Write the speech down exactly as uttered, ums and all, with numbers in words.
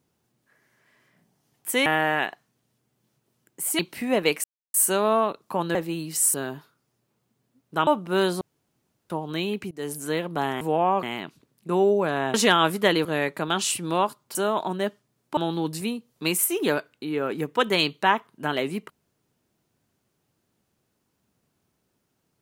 Tu sais, euh, si on n'est plus avec ça, qu'on a à vivre ça, dans pas besoin de tourner puis de se dire, ben, voir, ben, go, euh, j'ai envie d'aller voir euh, comment je suis morte, ça, on n'est pas dans mon autre vie. Mais s'il n'y a, y a, y a pas d'impact dans la vie